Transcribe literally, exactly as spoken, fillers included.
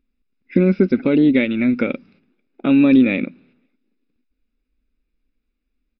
フランスってパリ以外になんか、あんまりないの？